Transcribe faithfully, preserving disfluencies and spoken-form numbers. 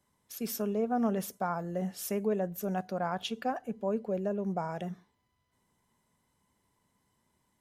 Si sollevano le spalle, segue la zona toracica e poi quella lombare.